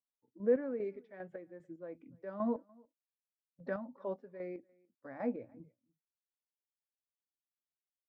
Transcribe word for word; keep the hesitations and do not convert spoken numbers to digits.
Literally, you could translate this as like, don't don't cultivate bragging.